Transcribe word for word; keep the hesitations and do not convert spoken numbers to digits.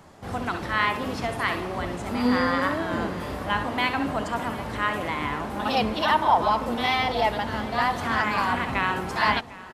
คนหนองคายที่มีเชื้อสายยวนใช่ไหมคะแล้วคุณแม่ก็เป็นคนชอบทำกับข้าวอยู่แล้วเห็นที่อ้ำบอกว่าคุณแม่เรียนมาทางด้านชาติกรรม